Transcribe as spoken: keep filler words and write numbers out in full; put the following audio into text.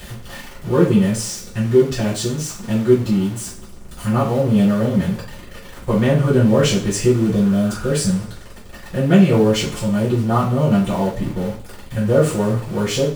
Worthiness and good touches and good deeds are not only an arraignment, but manhood and worship is hid within man's person. And many a worshipful night is not known unto all people, and therefore worship,